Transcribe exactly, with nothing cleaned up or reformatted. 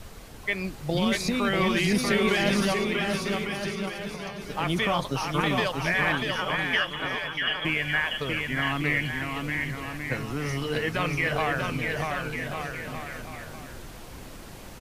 Blood see, crew, these crew, and you cross the street. I feel bad being that food, you know what I mean? You know what I mean? Because it doesn't get hard. It doesn't get hard.